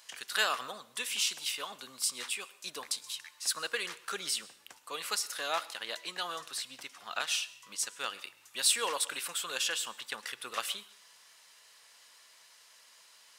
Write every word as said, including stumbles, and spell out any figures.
que très rarement, deux fichiers différents donnent une signature identique. C'est ce qu'on appelle une collision. Encore une fois, c'est très rare car il y a énormément de possibilités pour un hash, mais ça peut arriver. Bien sûr, lorsque les fonctions de hachage sont appliquées en cryptographie,